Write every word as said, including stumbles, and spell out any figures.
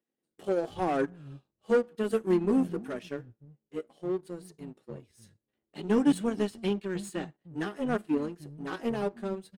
pull hard, hope doesn't remove the pressure, it holds us in place. And notice where this anchor is set, not in our feelings, not in outcomes,